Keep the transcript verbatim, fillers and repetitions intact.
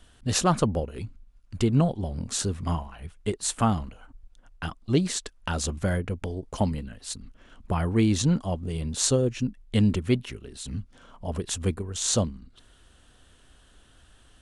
This latter body did not long survive its founder, at least as a veritable communism, by reason of the insurgent individualism of its vigorous sons.